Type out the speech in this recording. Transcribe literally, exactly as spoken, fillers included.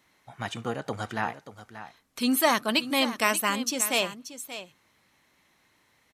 mà chúng tôi đã tổng hợp lại. Thính giả có nickname Cá Rán chia sẻ.